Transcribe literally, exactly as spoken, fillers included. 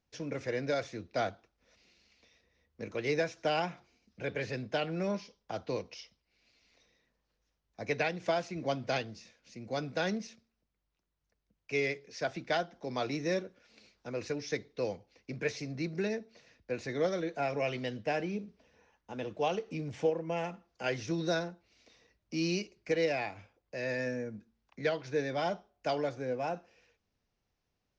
és un referent de la ciutat. Mercolleida està representant-nos a tots. Aquest any fa cinquanta anys. cinquanta anys que s'ha ficat com a líder amb el seu sector, imprescindible pel sector agroalimentari, amb el qual informa, ajuda i crea eh, llocs de debat, taules de debat,